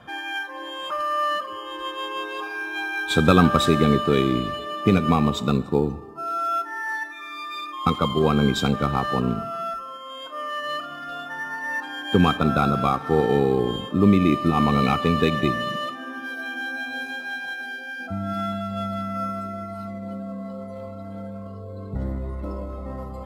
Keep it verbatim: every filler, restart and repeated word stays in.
Sa dalampasigang ito ay pinagmamasdan ko ang kabuuan ng isang kahapon. Tumatanda na ba ako o lumiliit lamang ang ating daigdig?